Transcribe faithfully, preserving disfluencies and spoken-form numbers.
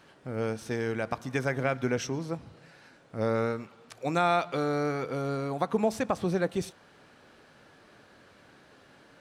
Euh, c'est la partie désagréable de la chose. Euh, on, a, euh, euh, on va commencer par se poser la question.